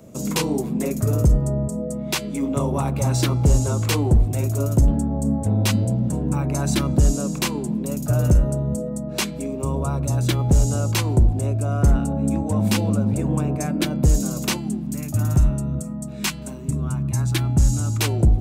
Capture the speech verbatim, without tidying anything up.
Prove, nigga. You know I got something to prove, nigga. I got something to prove, nigga. You know I got something to prove, nigga. You a fool if you ain't got nothing to prove, nigga. Cause you I got something to prove.